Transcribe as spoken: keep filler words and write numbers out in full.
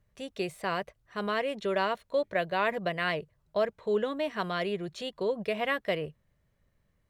व्यक्ति के साथ हमारे जुड़ाव को प्रगाढ़ बनाए और फूलों में हमारी रुचि को गहरा करे।